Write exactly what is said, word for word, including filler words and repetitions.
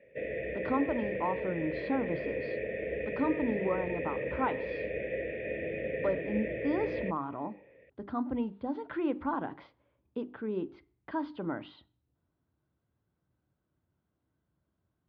The company offering services. The company worrying about price. But in this model, the company doesn't create products, it creates customers.